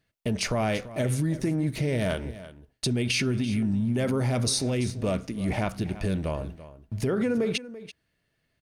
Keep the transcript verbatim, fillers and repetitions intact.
and try everything you can to make sure that you never have a slave buck that you have to depend on. They're going to make sure